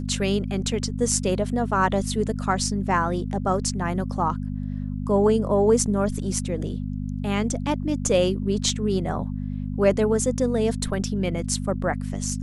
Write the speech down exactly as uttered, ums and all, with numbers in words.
train entered the state of Nevada through the Carson Valley about nine o'clock, going always northeasterly, and at midday reached Reno, where there was a delay of twenty minutes for breakfast.